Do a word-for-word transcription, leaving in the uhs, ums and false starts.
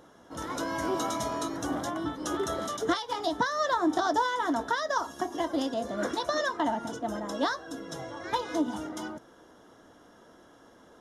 はい、じゃあね、パオロンとドアラのカード、こちらプレゼントですね。パオロンから渡してもらうよ。はいはいはい。